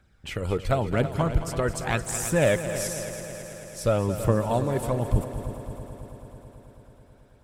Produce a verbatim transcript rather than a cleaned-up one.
Hotel. Red carpet starts at six. So for all my fellow